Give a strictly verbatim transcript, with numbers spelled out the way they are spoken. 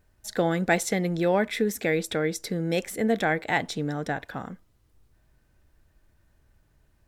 going by sending your true scary stories to mixinthedark at gmail dot com.